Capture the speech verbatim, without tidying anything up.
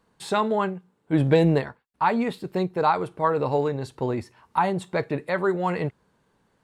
someone who's been there. I used to think that I was part of the holiness police. I inspected everyone and